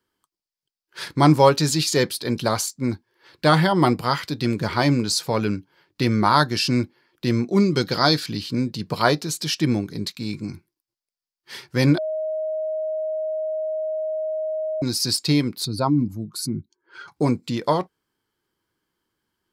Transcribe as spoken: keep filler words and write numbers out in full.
Man wollte sich selbst entlasten, daher man brachte dem Geheimnisvollen, dem Magischen, dem Unbegreiflichen die breiteste Stimmung entgegen. Wenn das System zusammenwuchsen und die Ordnung